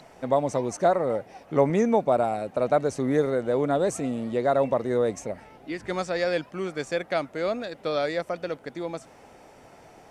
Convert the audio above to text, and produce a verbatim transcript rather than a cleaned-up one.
Vamos a buscar lo mismo para tratar de subir de una vez sin llegar a un partido extra. Y es que más allá del plus de ser campeón, todavía falta el objetivo más